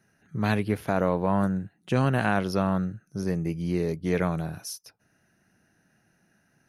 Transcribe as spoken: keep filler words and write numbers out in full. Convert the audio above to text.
مرگ فراوان، جان ارزان، زندگی گران است.